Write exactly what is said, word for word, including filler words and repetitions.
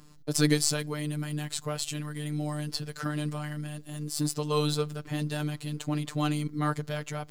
That's a good segue into my next question. We're getting more into the current environment, and since the lows of the pandemic in twenty twenty, market backdrop